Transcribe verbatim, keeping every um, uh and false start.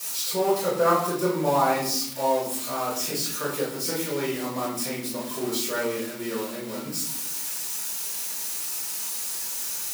talk about the demise of uh, Test cricket, particularly among teams not called Australia, India or England.